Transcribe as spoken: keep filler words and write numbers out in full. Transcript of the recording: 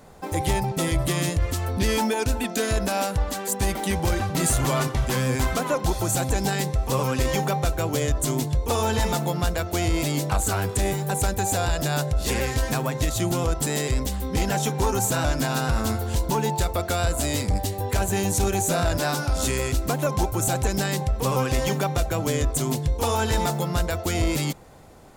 Again, again, numéro du tena, sticky boy, this one, yeah. Bata gupo satanine, pole yuka baka wetu, pole makomanda kweli, asante, asante sana, yeah. Na wajeshi wote, mina shukuru sana, pole chapa kazi, kazi nzuri sana, yeah. Bata gupo satanine, pole yuka baka wetu, pole makomanda kweli.